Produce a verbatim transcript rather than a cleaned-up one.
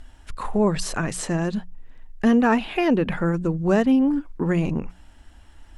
"Of course," I said, and I handed her the wedding ring.